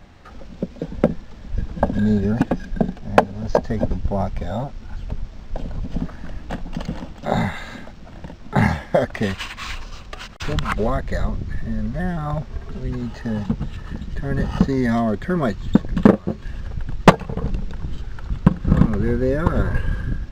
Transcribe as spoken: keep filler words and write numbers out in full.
Neither. And let's take the block out. Okay. Pull the block out, and now we need to turn it and see how our termites respond. Oh, there they are.